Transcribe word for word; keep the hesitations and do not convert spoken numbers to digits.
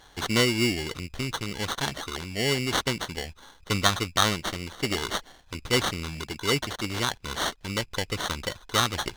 is no rule in painting or statuary more indispensable than that of balancing the figures and placing them with the greatest exactness in their proper centre of gravity.